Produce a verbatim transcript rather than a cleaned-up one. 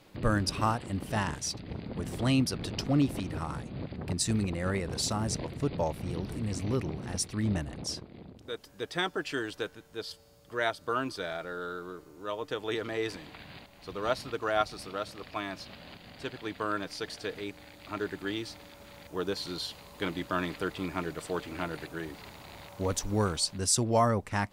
burns hot and fast, with flames up to twenty feet high, consuming an area the size of a football field in as little as three minutes. The, the temperatures that th this grass burns at are relatively amazing. So the rest of the grasses, the rest of the plants, typically burn at six to eight hundred degrees, where this is going to be burning thirteen hundred to fourteen hundred degrees. What's worse, the saguaro cactus